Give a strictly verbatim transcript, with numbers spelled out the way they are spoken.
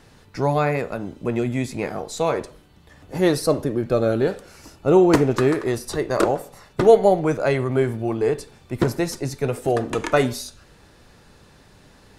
dry and when you're using it outside. Here's something we've done earlier, and all we're going to do is take that off. You want one with a removable lid because this is going to form the base